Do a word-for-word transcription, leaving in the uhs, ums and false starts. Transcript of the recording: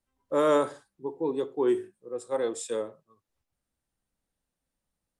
вакол якой разгарэўся